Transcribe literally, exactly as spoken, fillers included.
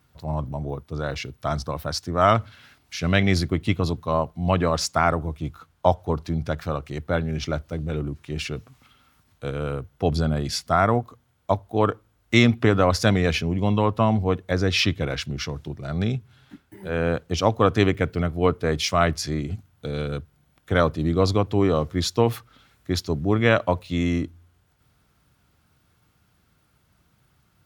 hatvanhatban volt az első táncdalfesztivál, és ha megnézzük, hogy kik azok a magyar sztárok, akik akkor tűntek fel a képernyőn, és lettek belőlük később ö, popzenei sztárok, akkor én például személyesen úgy gondoltam, hogy ez egy sikeres műsor tud lenni, ö, és akkor a té vé kettőnek volt egy svájci ö, kreatív igazgatója, a Christoph, Christoph Burger, aki